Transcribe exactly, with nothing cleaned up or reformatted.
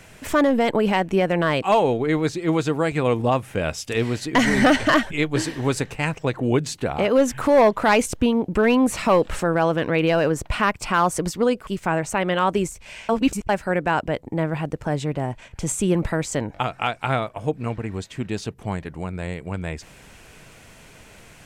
fun event we had the other night? Oh, it was it was a regular love fest. It was it was, it was it was a Catholic Woodstock. It was cool. Christ being, brings hope for Relevant Radio. It was packed house. It was really cool. Father Simon, all these people I've heard about but never had the pleasure to to see in person. I, I, I hope nobody was too disappointed when they when they.